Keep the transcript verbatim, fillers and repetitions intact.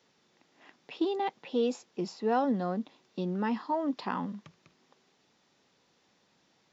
Peanut Paste is well known in my hometown